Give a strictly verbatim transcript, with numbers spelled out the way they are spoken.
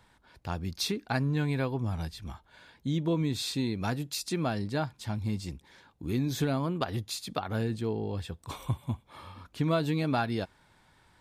다비치 안녕이라고 말하지 마. 이보미 씨 마주치지 말자. 장혜진 웬수랑은 마주치지 말아야죠 하셨고 김하중의 말이야.